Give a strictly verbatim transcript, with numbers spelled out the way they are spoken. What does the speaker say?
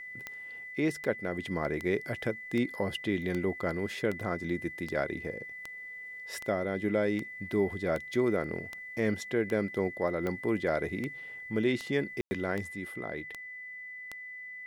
ਇਸ ਘਟਨਾ ਵਿੱਚ ਮਾਰੇ ਗਏ ਅਠੱਤੀ ਆਸਟ੍ਰੇਲੀਅਨ ਲੋਕਾਂ ਨੂੰ ਸ਼ਰਧਾਂਜਲੀ ਦਿੱਤੀ ਜਾ ਰਹੀ ਹੈ। ਸਤਾਰਾਂ ਜੁਲਾਈ ਦੋ ਹਜ਼ਾਰ ਚੌਦਾਂ ਨੂੰ ਐਮਸਟਰਡਮ ਤੋਂ ਕੁਆਲਾਲੰਪੁਰ ਜਾ ਰਹੀ ਮਲੇਸ਼ੀਅਨ ਏਅਰਲਾਈਨਸ ਦੀ ਫਲਾਈਟ